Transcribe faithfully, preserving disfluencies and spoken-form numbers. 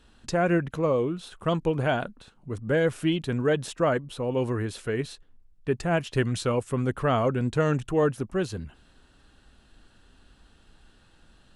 Tattered clothes, crumpled hat, with bare feet and red stripes all over his face, detached himself from the crowd and turned towards the prison.